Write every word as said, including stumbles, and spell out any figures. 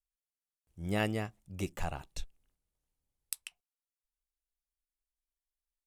nyanya gi karat.